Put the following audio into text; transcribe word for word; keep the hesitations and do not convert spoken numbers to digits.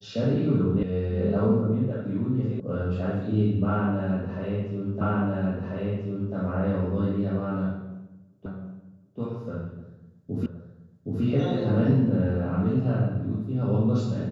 الشرقي والأغنية آآ أول ما بيبدأ بيقول يا ريت آآ مش عارف إيه المعنى ده حياتي وأنت معنى ده حياتي وأنت معايا والله ليها معنى تحفة. وفي وفي حتّة كمان عاملها بيقول فيها والله اشتقت